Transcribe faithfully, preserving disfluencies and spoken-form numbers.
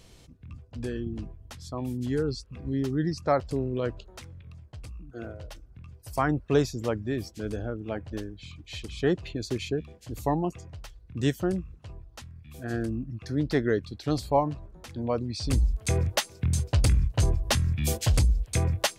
they some years we really start to like uh, find places like this that they have like the sh shape, you say shape, the format different, and to integrate, to transform in what we see.